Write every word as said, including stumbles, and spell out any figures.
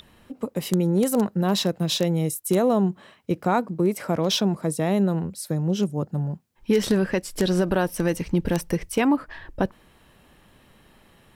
Феминизм — наши отношения с телом и как быть хорошим хозяином своему животному. Если вы хотите разобраться в этих непростых темах, подписывайтесь